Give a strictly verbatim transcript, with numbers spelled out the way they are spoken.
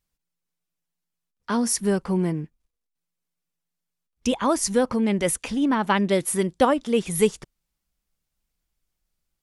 Auswirkungen. Die Auswirkungen des Klimawandels sind deutlich sichtbar.